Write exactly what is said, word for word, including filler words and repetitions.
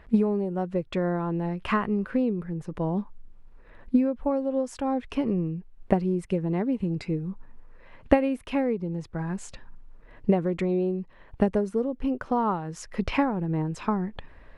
You only love Victor on the cat and cream principle. You a poor little starved kitten that he's given everything to, that he's carried in his breast, never dreaming that those little pink claws could tear out a man's heart.